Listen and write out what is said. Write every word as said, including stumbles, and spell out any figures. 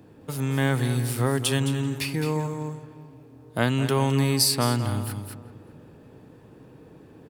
of Mary, Virgin pure, and only Son of